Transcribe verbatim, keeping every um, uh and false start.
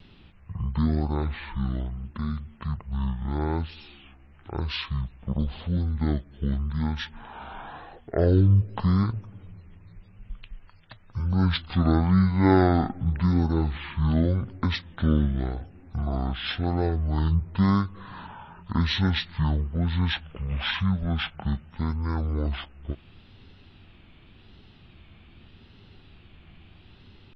de oración, de intimidad, así profunda con Dios, aunque nuestra vida de oración es toda, no solamente esos tiempos exclusivos que tenemos